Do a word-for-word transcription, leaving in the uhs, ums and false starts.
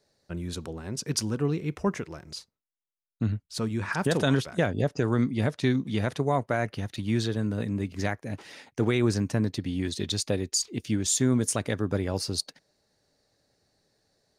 unusable lens. It's literally a portrait lens. Mm-hmm. So you have you to, have to understand. Yeah, you have to. Rem- you have to. You have to walk back. You have to use it in the in the exact uh, the way it was intended to be used. It's just that it's if you assume it's like everybody else's.